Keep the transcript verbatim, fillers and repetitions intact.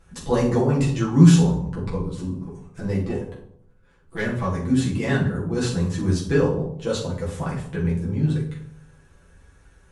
Let's play Going to Jerusalem, proposed Lulu, and they did. Grandfather Goosey Gander whistling through his bill, just like a fife to make the music.